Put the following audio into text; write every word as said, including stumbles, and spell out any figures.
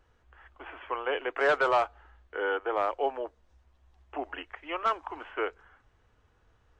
cum să spun, le, le preia de la, de la omul public. Eu n-am cum să